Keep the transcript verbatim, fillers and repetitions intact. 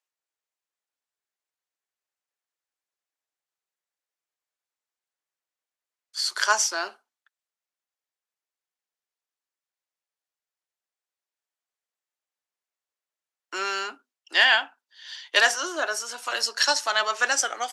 So krass, ne? Mhm. Ja, ja. Ja, das ist es ja. Das ist ja vor allem so krass, vor allem aber wenn das dann auch noch